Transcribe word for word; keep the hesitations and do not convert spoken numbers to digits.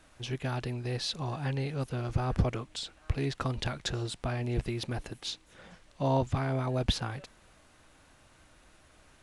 regarding this or any other of our products, please contact us by any of these methods or via our website.